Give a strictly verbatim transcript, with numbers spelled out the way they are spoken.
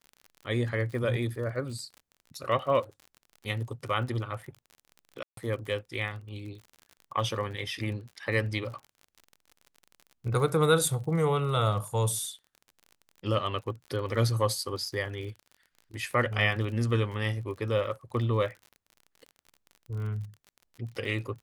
اي حاجه كده ايه فيها حفظ بصراحه، يعني كنت بعدي بالعافيه، بالعافيه بجد يعني. عشرة من عشرين الحاجات دي بقى. انت كنت مدارس حكومي ولا خاص؟ لا انا كنت مدرسه خاصه، بس يعني مش فارقه مم. يعني بالنسبه للمناهج وكده، فكل واحد. مم. انت ايه كنت